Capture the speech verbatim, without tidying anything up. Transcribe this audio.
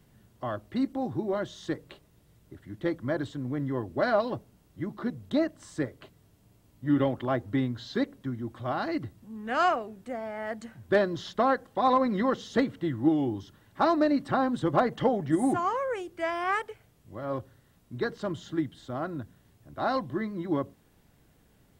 are people who are sick. If you take medicine when you're well, you could get sick. You don't like being sick, do you, Clyde? No, Dad. Then start following your safety rules. How many times have I told you? Sorry, Dad. Well, get some sleep, son, and I'll bring you a...